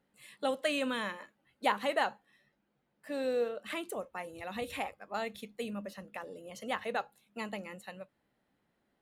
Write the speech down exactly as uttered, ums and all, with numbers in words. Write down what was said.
แล้วธีมอะอยากให้แบบ คือให้โจทย์ไป อย่างเงี้ย แล้วให้แขกแบบว่าคิดธีมมาประชันกัน ไรเงี้ย ฉันอยากให้แบบงานแต่งงานฉันแบบ